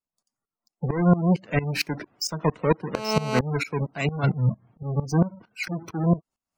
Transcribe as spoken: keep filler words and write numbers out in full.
Wollen wir nicht ein Stück Sachertorte essen, wenn wir schon einmal in unseren Schuh tun?